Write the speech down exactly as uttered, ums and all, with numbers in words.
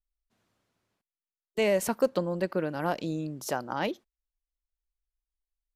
で、サクッと飲んでくるならいいんじゃない？